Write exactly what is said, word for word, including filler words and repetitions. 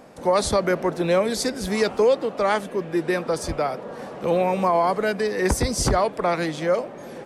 Costa sobe a Portunhão e se desvia todo o tráfego de dentro da cidade. Então é uma obra de, essencial para a região